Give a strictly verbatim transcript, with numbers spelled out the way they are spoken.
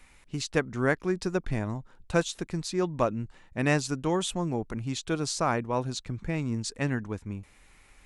He stepped directly to the panel, touched the concealed button, and as the door swung open, he stood aside while his companions entered with me.